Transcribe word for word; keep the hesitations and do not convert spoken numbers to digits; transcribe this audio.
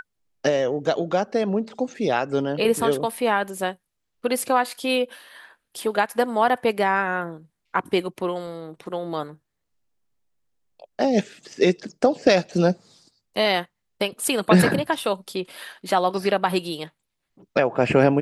É, o, ga- o gato é muito desconfiado, né? Eles são Eu, desconfiados, é. Por isso que eu acho que, que o gato demora a pegar apego por um, por um humano. é, eles tão certos, né? É. Tem, sim, não pode ser que nem cachorro, que já logo vira barriguinha. É, o cachorro é